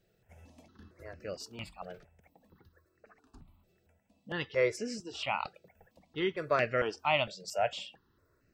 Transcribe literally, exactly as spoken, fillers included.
Yeah, I feel a sneeze coming. In any case, this is the shop. Here you can buy various items and such.